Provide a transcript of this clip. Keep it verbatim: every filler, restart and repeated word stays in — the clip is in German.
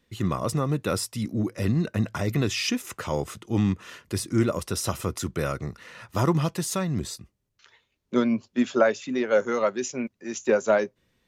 Maßnahme, dass die U N ein eigenes Schiff kauft, um das Öl aus der Safa zu bergen. Warum hat es sein müssen? Nun, wie vielleicht viele Ihrer Hörer wissen, ist ja seit